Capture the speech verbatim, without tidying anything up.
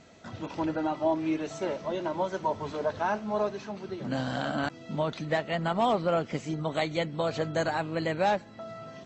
به خونه به مقام میرسه آیا نماز با حضور قلب مرادشون بوده یا نه؟ نه، مطلق نماز را کسی مقید باشد در اول وقت